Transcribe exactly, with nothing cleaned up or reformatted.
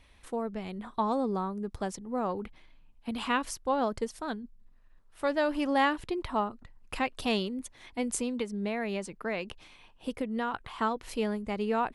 forbeen all along the pleasant road, and half spoiled his fun. For though he laughed and talked, cut canes, and seemed as merry as a grig, he could not help feeling that he ought